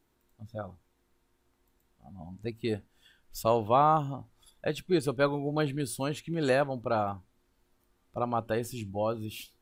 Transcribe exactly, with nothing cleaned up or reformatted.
Cancela. Ah, não, tem que salvar. É tipo isso, eu pego algumas missões que me levam pra, pra matar esses bosses.